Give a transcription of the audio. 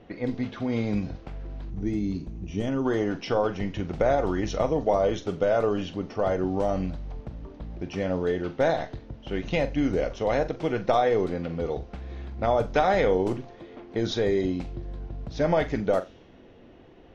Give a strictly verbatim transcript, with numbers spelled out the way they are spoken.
in between the generator charging to the batteries, otherwise the batteries would try to run the generator back. So you can't do that. So I had to put a diode in the middle. Now a diode is a semiconductor